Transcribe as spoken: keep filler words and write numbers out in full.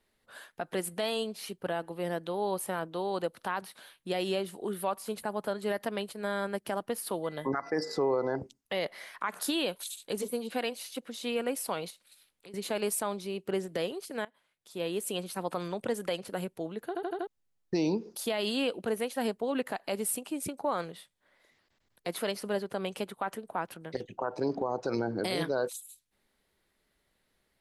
Para presidente, para governador, senador, deputados. E aí as- os votos a gente tá votando diretamente na, naquela pessoa, né? Na pessoa, né? É, aqui existem diferentes tipos de eleições. Existe a eleição de presidente, né? Que aí, sim, a gente tá votando no presidente da República. Sim. Que aí, o presidente da República é de cinco em cinco anos. É diferente do Brasil também, que é de quatro em quatro, né? É de quatro em quatro, né? É É. verdade.